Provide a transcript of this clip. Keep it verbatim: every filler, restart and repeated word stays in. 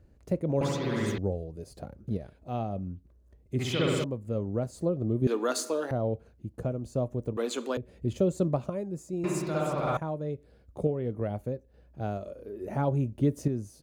take a more serious role this time. Yeah. Um, it shows some of the wrestler, the movie The Wrestler, how he cut himself with the razor blade. It shows some behind the scenes stuff about how they choreograph it, uh, how he gets his